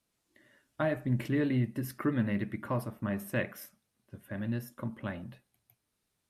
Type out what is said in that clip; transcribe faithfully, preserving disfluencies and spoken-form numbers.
I have been clearly discriminated because of my sex, the feminist complained.